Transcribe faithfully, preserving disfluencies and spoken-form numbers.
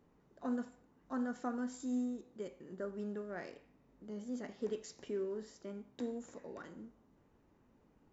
on the on the pharmacy that the window right there's this like headache pills then two for one